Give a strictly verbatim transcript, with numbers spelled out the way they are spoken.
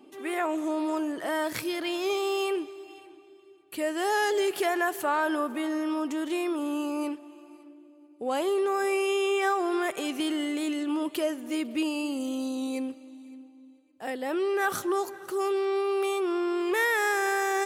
نتبعهم الآخرين كذلك نفعل بالمجرمين ويل يومئذ للمكذبين ألم نخلقكم من ماء